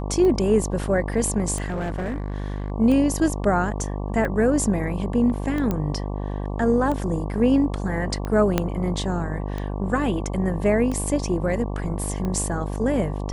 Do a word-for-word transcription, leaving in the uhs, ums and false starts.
Two days before Christmas, however, news was brought that rosemary had been found, a lovely green plant growing in a jar right in the very city where the prince himself lived.